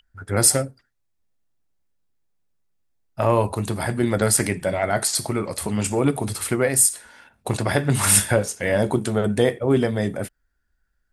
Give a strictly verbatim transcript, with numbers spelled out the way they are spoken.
مدرسة. اه كنت بحب المدرسة جدا على عكس كل الأطفال، مش بقولك كنت طفل بائس. كنت بحب المدرسة يعني. أنا كنت بتضايق قوي لما يبقى